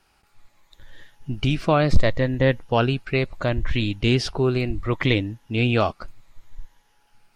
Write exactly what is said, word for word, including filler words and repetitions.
DeForest attended Poly Prep Country Day School in Brooklyn, New York.